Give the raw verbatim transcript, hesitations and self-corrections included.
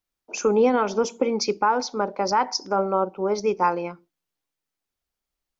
S'unien els dos principals marquesats del nord-oest d'Itàlia.